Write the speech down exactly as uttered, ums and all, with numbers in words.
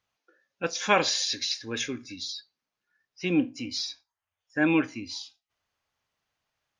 Ad tfaṛes seg-s twacult-is, timetti-s, tamurt-is.